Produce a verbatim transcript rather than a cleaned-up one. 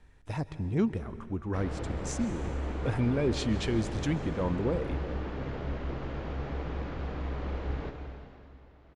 That no doubt would rise to the ceiling, unless you chose to drink it on the way.